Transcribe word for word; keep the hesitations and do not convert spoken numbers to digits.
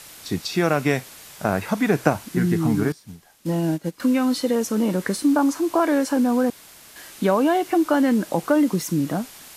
치열하게 협의를 했다 이렇게 음. 강조를 했습니다. 네, 대통령실에서는 이렇게 순방 성과를 설명을 했. 여야의 평가는 엇갈리고 있습니다.